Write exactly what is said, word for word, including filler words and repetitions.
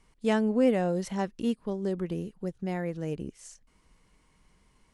Young widows have equal liberty with married ladies.